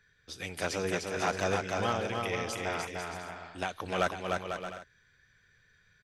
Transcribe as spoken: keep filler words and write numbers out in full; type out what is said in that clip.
en casa de, de acá de mi madre, que es la, la, la como la como la, la, la